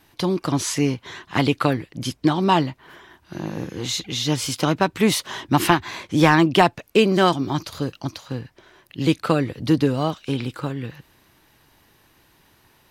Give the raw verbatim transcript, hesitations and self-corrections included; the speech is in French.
Quand c'est à l'école dite normale, euh, j'insisterai pas plus. Mais enfin, il y a un gap énorme entre, entre l'école de dehors et l'école